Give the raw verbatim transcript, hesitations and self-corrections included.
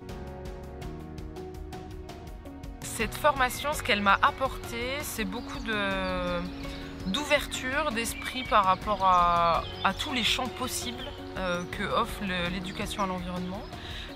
Cette formation, ce qu'elle m'a apporté, c'est beaucoup de, d'ouverture d'esprit par rapport à, à tous les champs possibles euh, que offre l'éducation à l'environnement.